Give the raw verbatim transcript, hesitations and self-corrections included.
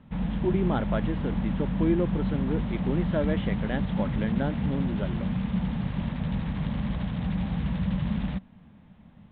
उडी मारपाचे सर्तीचो पयलो प्रसंग एकुणिसाव्या शेंकड्यांत स्कॉटलंडांत नोंद जाल्लो.